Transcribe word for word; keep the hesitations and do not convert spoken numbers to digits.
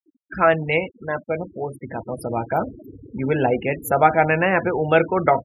खान ने, मैं आपको ना पोस्ट दिखाता हूँ सबा का, यू विल लाइक इट। सबा खान ने ना यहाँ पे उमर को डॉक